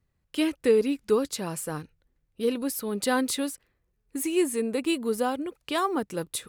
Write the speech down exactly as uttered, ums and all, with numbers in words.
کینٛہہ تٲریک دۄہ چھ آسان ییٚلہ بہٕ سونچان چھس ز یہ زندگی گزارنک کیا مطلب چھ۔